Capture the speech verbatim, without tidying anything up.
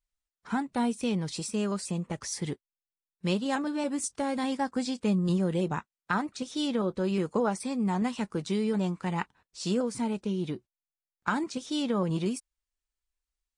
反体制の姿勢を選択する。メリアム・ウェブスター大学辞典によれば、アンチヒーローという語はせんななひゃくじゅうよねんから使用されている。アンチヒーローに類